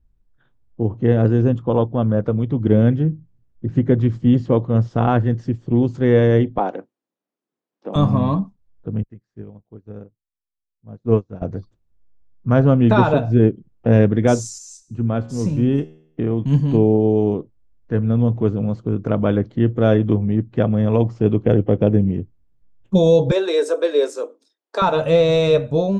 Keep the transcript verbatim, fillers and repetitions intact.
Porque às vezes a gente coloca uma meta muito grande e fica difícil alcançar, a gente se frustra e aí para. Então, Aham. também tem que ser uma coisa mais dosada. Mas, meu amigo, deixa eu Cara, dizer, é, obrigado s- demais por me sim. ouvir. Eu Uhum. estou terminando uma coisa, umas coisas de trabalho aqui para ir dormir, porque amanhã logo cedo eu quero ir para academia. Pô, beleza, beleza. Cara, é bom.